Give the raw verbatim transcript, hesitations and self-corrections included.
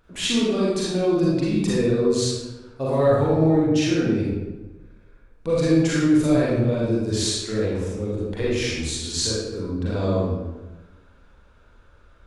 She would like to know the details of our homeward journey, but in truth I have neither the strength nor the patience to set them down.